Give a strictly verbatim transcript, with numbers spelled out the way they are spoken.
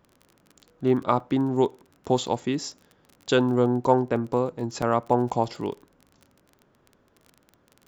Lim Ah Pin Road Post Office Zhen Ren Gong Temple and Serapong Course Road